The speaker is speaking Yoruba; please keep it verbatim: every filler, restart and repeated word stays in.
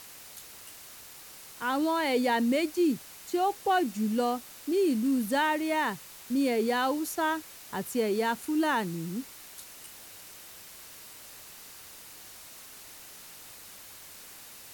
Àwọn ẹ̀yà méjì tí ó pọ̀ jù lọ ní ìlú Zaria ni ẹ̀yà Hausa àti ẹ̀yà Fulani.